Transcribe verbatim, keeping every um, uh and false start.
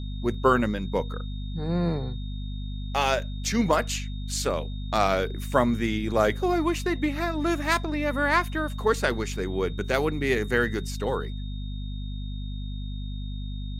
with Burnham and Booker. Mm. Uh, too much so. Uh, from the like, oh, I wish they'd be ha- live happily ever after. Of course, I wish they would, but that wouldn't be a very good story.